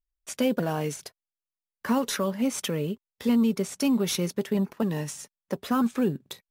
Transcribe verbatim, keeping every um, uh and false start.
Stabilized. Cultural history. Pliny distinguishes between puinus, the plum fruit,